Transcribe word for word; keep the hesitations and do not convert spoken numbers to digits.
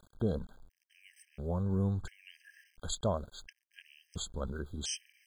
dimmed. In one room, astonished, the splendor he saw.